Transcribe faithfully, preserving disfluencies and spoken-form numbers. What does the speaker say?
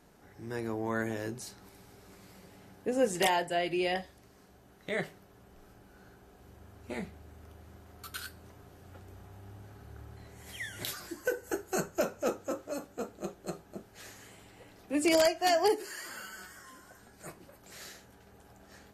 Mega warheads. This was Dad's idea. Here. Here. Does he like that?